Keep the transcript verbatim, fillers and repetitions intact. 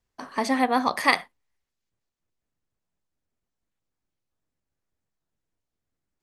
好像还蛮好看。